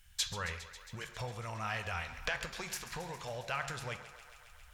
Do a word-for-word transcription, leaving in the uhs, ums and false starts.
spray with povidone iodine. That completes the protocol doctors like